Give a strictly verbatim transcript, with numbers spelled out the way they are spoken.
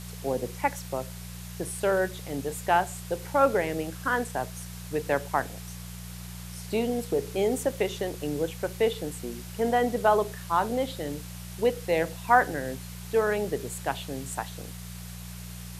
or the textbook to search and discuss the programming concepts with their partners. Students with insufficient English proficiency can then develop cognition with their partners during the discussion session.